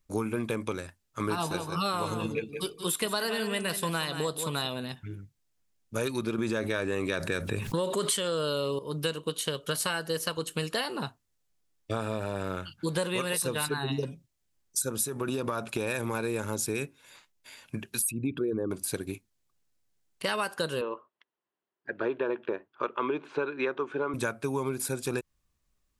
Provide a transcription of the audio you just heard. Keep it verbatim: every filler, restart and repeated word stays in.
Golden temple है हाँ अमृतसर वो- से हाँ वहां। उ- उसके बारे में मैंने सुना है, बहुत सुना है मैंने। हम्म, भाई उधर भी जाके आ जाएंगे आते आते। वो कुछ अ, उधर कुछ प्रसाद ऐसा कुछ मिलता है ना, हाँ हाँ हाँ हाँ। उधर भी और मेरे को सबसे जाना है। बढ़िया सबसे बढ़िया बात क्या है, हमारे यहाँ से सीधी ट्रेन है अमृतसर की। क्या बात कर रहे हो? भाई डायरेक्ट है। और अमृतसर, या तो फिर हम जाते हुए अमृतसर चले